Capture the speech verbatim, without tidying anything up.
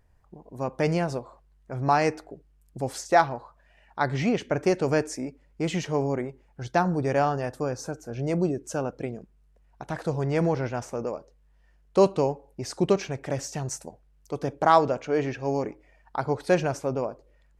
v peniazoch, v majetku, vo vzťahoch. Ak žiješ pre tieto veci, Ježiš hovorí, že tam bude reálne aj tvoje srdce, že nebude celé pri ňom. A takto ho nemôžeš nasledovať. Toto je skutočné kresťanstvo. Toto je pravda, čo Ježiš hovorí. Ak ho chceš nasledovať,